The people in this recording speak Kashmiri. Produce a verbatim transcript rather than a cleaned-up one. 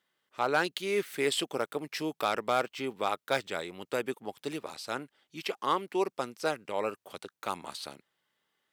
حالانٛکہِ فیسُک رقم چھُ کارٕبارچہِ واقعہ جایہِ مُطٲبِق مُختٔلِف آسان، یہِ چھُ عام طور پنژاہ ڈالر کھۄتہٕ کم آسان۔